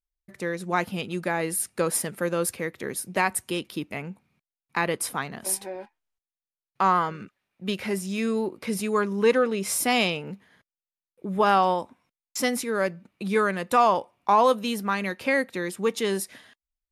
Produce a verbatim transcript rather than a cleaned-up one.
characters, why can't you guys go simp for those characters? That's gatekeeping at its finest. Mm-hmm. Um, because you, because you were literally saying, well, since you're a you're an adult, all of these minor characters, which is